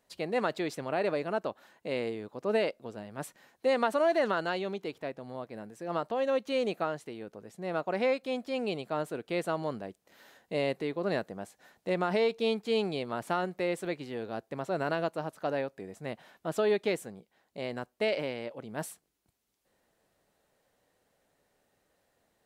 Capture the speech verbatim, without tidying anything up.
試験でまあ注意してもらえればいいかなということでございます。で、まあ、その上でまあ内容を見ていきたいと思うわけなんですが、まあ、問いのいちに関して言うとですね、まあ、これ平均賃金に関する計算問題、えー、ということになっています。で、まあ、平均賃金、まあ、算定すべき事由があって、まあ、それはしちがつはつかだよっていうですね、まあ、そういうケースになっております。